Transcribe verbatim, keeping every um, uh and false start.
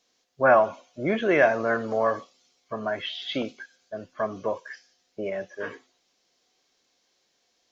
Well, usually I learn more from my sheep than from books, he answered.